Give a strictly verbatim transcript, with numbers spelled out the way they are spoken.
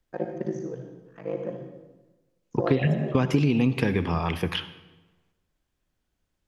كاركترز والحاجات اوكي، الصغيرة عايزك دي. تبعتي لي لينك اجيبها على فكرة.